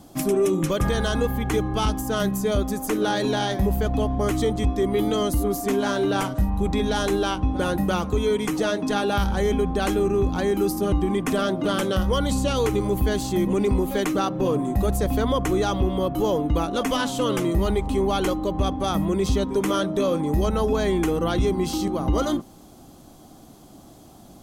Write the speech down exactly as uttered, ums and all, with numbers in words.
True. But then I know fit the parks and tell títí láíláí. Mo fẹ́ kọ́ pọ́n change tèmi náà sún sí láńlá. Kúdí láńlá gbàngbà kó yóò rí jàǹjàlá. Ayé ló dá lóró, ayé ló sọ dùn ní dáńgbàna. Wọ́n níṣẹ́ ò ní mo fẹ́ ṣe, mo ní mo fẹ́ gbá bọ̀ ni. Kò tẹ̀ fẹ́ mọ̀ bóyá mo mọ bọ̀ ń gbà. Lọ́ba aṣọ ni wọ́n ní kí n wá lọ́kọ́ bàbá. Mo níṣẹ́ tó máa ń dọ̀ ni. Wọ́n náwó ẹ̀yìn lọ́rọ̀ ayé mi ṣì wà. Wọ́n ló ń